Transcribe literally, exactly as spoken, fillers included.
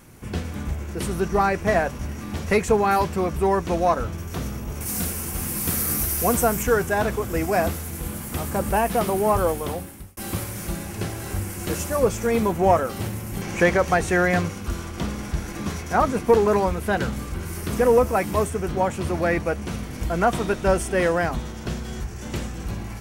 This is the dry pad. It takes a while to absorb the water. Once I'm sure it's adequately wet, I'll cut back on the water a little. There's still a stream of water. Shake up my cerium. Now I'll just put a little in the center. It's going to look like most of it washes away, but enough of it does stay around.